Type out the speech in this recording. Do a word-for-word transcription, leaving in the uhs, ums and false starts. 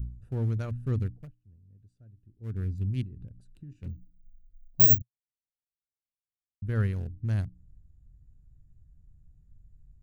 for without further questioning they decided to order his immediate execution. Oliver, very old man.